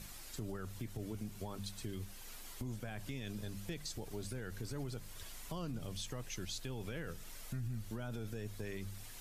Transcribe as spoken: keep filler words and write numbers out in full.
to where people wouldn't want to move back in and fix what was there, because there was a ton of structure still there. Mm-hmm. Rather, they, they